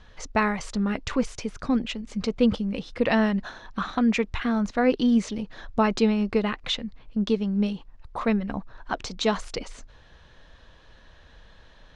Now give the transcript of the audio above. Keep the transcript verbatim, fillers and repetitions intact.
This barrister might twist his conscience into thinking that he could earn a hundred pounds very easily by doing a good action in giving me, a criminal, up to justice.